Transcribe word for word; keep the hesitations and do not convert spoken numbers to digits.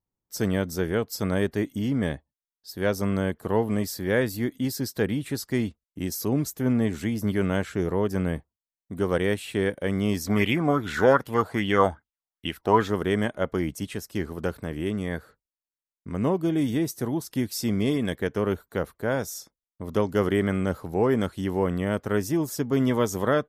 не отзовется на это имя, связанное кровной связью и с исторической, и с умственной жизнью нашей Родины, говорящее о неизмеримых жертвах ее и в то же время о поэтических вдохновениях. Много ли есть русских семей, на которых Кавказ в долговременных войнах его не отразился бы невозвратно